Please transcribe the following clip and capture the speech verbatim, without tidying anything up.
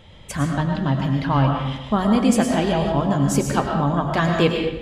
產品同埋平台，話呢啲實體有可能涉及網絡間諜。